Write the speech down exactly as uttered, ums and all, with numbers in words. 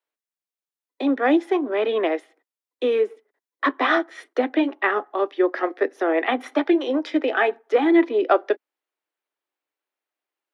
Embracing readiness is about stepping out of your comfort zone and stepping into the identity of the